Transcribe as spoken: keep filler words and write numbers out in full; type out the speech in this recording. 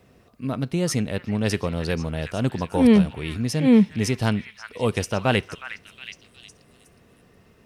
Mä, mä tiesin, että mun esikoinen on semmoinen, että aina kun mä kohtaan mm. jonkun ihmisen, mm. niin sit hän oikeastaan välittää.